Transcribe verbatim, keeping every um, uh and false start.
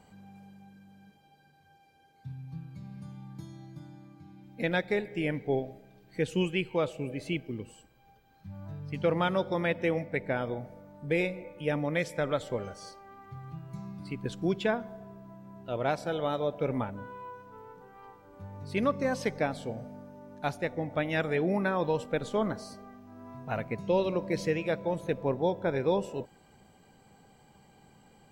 En aquel tiempo, Jesús dijo a sus discípulos: si tu hermano comete un pecado, ve y amonéstalo a solas. Si te escucha, habrás salvado a tu hermano. Si no te hace caso, hazte acompañar de una o dos personas, para que todo lo que se diga conste por boca de dos o